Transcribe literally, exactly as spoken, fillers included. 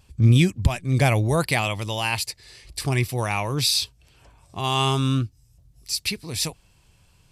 mute button got a workout over the last twenty-four hours. Um, people are so